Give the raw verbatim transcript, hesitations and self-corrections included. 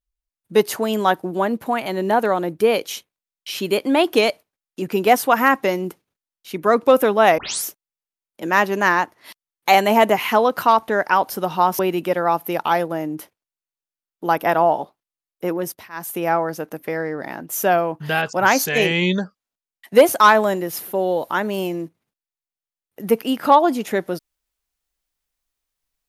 between like one point and another on a ditch. She didn't make it. You can guess what happened. She broke both her legs. Imagine that. And they had to helicopter out to the hospital to get her off the island, like at all. It was past the hours that the ferry ran. So that's when insane. I say this island is full, I mean, the ecology trip was